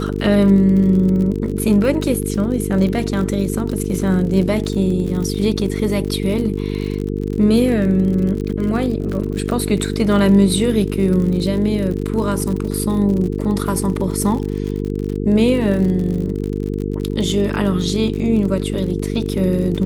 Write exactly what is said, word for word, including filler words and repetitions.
euh, C'est une bonne question et c'est un débat qui est intéressant parce que c'est un débat qui est un sujet qui est très actuel. Mais euh, moi, bon, je pense que tout est dans la mesure et qu'on n'est jamais pour à cent pour cent ou contre à cent pour cent. Mais euh, je, alors j'ai eu une voiture électrique euh, donc